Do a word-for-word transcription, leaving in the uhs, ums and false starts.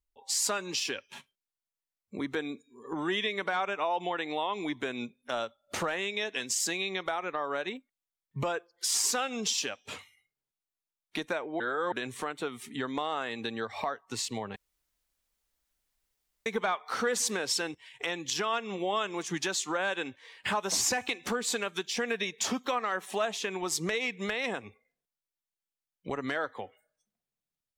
sonship. We've been reading about it all morning long. We've been uh, praying it and singing about it already. But sonship, get that word in front of your mind and your heart this morning. Think about Christmas and, and John one, which we just read, and how the second person of the Trinity took on our flesh and was made man. What a miracle.